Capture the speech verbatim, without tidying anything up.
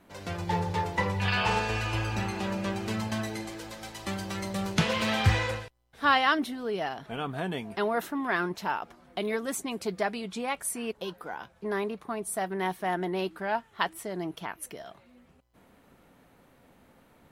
Hi, I'm Julia. And I'm Henning. And we're from Round Top. And you're listening to W G X C Acra, ninety point seven F M in Acra, Hudson, and Catskill.